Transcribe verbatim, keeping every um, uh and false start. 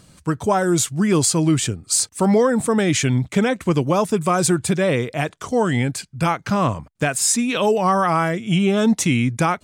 requires real solutions. For more information, connect with a wealth advisor today at corient dot com. That's C O R I E N T dot